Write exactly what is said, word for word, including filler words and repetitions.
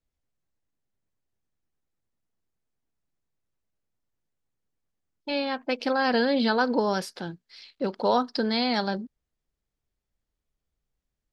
É, até que laranja ela gosta. Eu corto, né? Ela